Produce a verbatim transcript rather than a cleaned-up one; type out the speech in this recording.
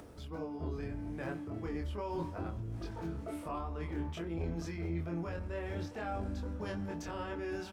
Roll in and the waves roll out. Follow your dreams even when there's doubt. When the time is